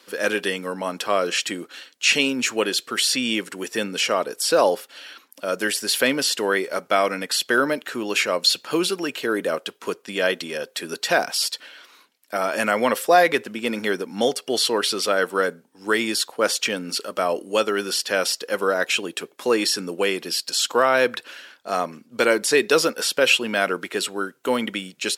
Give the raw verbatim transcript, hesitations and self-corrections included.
of editing or montage to change what is perceived within the shot itself. Uh, there's this famous story about an experiment Kuleshov supposedly carried out to put the idea to the test. Uh, and I want to flag at the beginning here that multiple sources I have read raise questions about whether this test ever actually took place in the way it is described. Um, but I would say it doesn't especially matter because we're going to be just